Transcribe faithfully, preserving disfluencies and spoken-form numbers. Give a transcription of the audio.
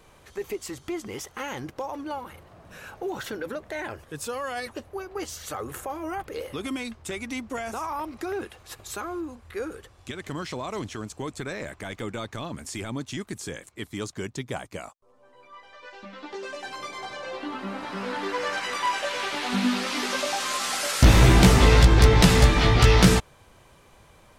that fits as business and bottom line. Oh, I shouldn't have looked down. It's all right. We're, we're so far up here. Look at me. Take a deep breath. Oh, I'm good. So good. Get a commercial auto insurance quote today at geico dot com and see how much you could save. It feels good to Geico.